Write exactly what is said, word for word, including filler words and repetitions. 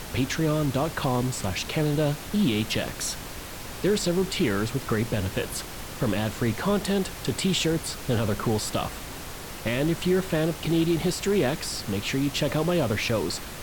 patreon.com slash Canada EHX. There are several tiers with great benefits, from ad-free content to t-shirts and other cool stuff. And if you're a fan of Canadian History X, make sure you check out my other shows,